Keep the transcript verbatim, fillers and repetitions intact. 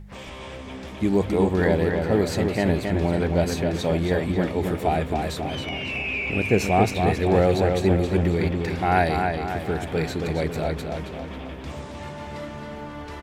You look over at it, Carlos Santana's been one of their best hitters all year. He went oh for five in this one. With this loss today, the Royals actually moved into a tie for first place with the White Sox.